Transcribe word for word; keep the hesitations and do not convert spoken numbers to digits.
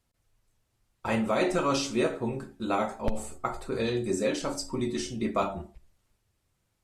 Ein weiterer Schwerpunkt lag auf aktuellen gesellschaftspolitischen Debatten.